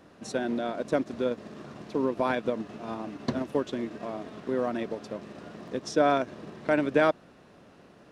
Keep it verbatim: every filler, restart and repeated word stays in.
and uh, attempted to to revive them, um, and unfortunately uh, we were unable to. It's uh, kind of adapt.